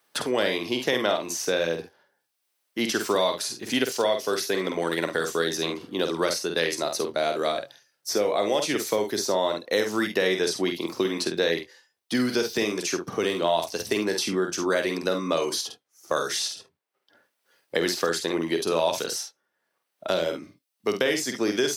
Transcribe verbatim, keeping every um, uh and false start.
Twain, he came out and said, eat your frogs. If you eat a frog first thing in the morning, and I'm paraphrasing, you know, the rest of the day is not so bad, right? So I want you to focus on every day this week, including today, do the thing that you're putting off, the thing that you are dreading the most first. Maybe it's first thing when you get to the office. Um, but basically, this